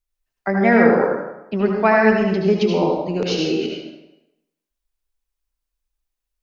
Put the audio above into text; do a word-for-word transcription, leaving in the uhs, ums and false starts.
are narrower in requiring individual negotiation.